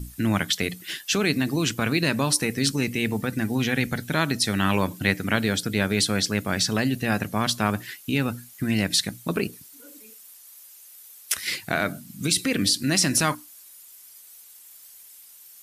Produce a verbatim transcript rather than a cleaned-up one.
norakstīt. Šorīt ne gluži par vidē balstītu izglītību, bet ne gluži arī par tradicionālo. Rietumu radio studijā viesojas Liepājas Leļu teātra pārstāve Ieva Kmiļevska. Labrīt! Uh, vispirms, nesen sāk